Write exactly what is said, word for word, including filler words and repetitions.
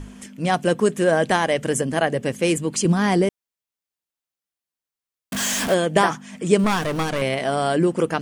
Mi-a plăcut tare prezentarea de pe Facebook și mai ales da, e mare, mare uh, lucru ca